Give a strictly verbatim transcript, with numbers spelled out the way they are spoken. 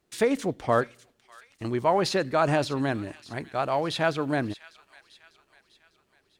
faithful part, and we've always said God has a remnant, right? God always has a remnant.